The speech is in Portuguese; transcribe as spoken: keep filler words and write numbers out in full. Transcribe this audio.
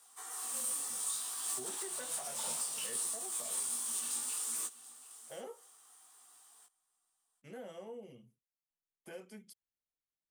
Puta, isso é fácil. Esse cara fácil. Hã? Não. Tanto que